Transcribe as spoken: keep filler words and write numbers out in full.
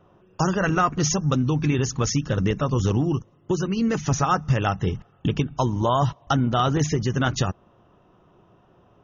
और अगर अल्लाह अपने सब बंदों के लिए रिस्क वसी कर देता तो जरूर वो जमीन में फसाद फैलाते, लेकिन अल्लाह अंदाजे से जितना चाहता